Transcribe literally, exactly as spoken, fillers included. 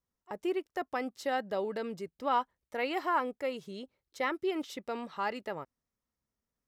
अतिरिक्तपञ्च दौडं जित्वा त्रयः अङ्कैः चॅम्पियनशिपं हारितवान्।